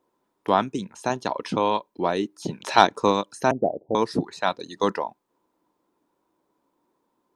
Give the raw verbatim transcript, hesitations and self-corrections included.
短柄三角车为堇菜科三角车属下的一个种。